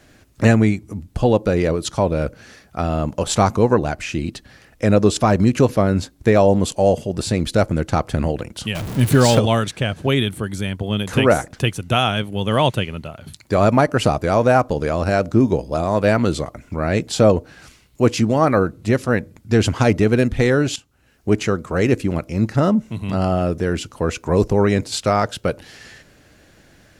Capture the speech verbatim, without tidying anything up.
And we pull up a what's called a, um, a stock overlap sheet. And of those five mutual funds, they almost all hold the same stuff in their top ten holdings. Yeah. If you're all so, large cap weighted, for example, and it takes, takes a dive, well, they're all taking a dive. They all have Microsoft. They all have Apple. They all have Google. They all have Amazon, right? So what you want are different. There's some high dividend payers, which are great if you want income. Mm-hmm. Uh, there's, of course, growth-oriented stocks. But